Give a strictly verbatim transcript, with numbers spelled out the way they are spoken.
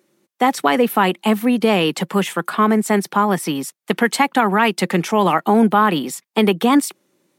That's why they fight every day to push for common sense policies that protect our right to control our own bodies and against